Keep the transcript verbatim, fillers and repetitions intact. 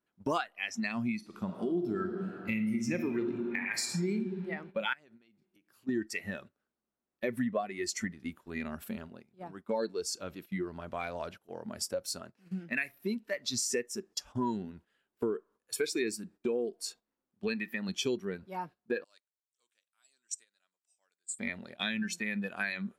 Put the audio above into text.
But as now he's become older and he's never really asked me, yeah. but I have made it clear to him, everybody is treated equally in our family, yeah. regardless of if you are my biological or my stepson. Mm-hmm. And I think that just sets a tone for, especially as adult blended family children, yeah. that like, okay, I understand that I'm a part of this family. I understand that I am